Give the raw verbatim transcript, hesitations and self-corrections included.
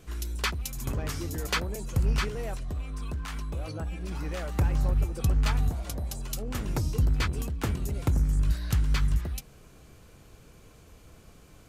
You might give your opponent an easy layup. Well, nothing easy there. Guy Soto with the putback. Only eighteen minutes.